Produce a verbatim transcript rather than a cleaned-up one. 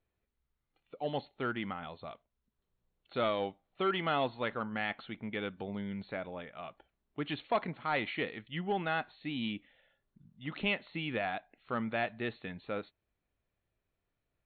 almost thirty miles up. So thirty miles is like our max we can get a balloon satellite up, which is fucking high as shit. If you will not see, you can't see that from that distance. That's